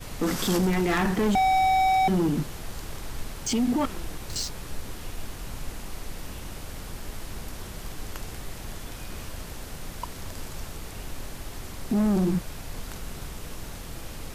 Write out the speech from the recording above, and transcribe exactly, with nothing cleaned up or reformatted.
Porque minha gata tem cinco anos. Hum.